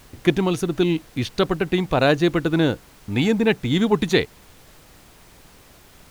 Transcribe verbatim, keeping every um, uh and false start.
Cricket മത്സരത്തിൽ ഇഷ്ടപ്പെട്ട team പരാജയപ്പെട്ടതിന് നീ എന്തിനാ ടി വി പൊട്ടിച്ചേ?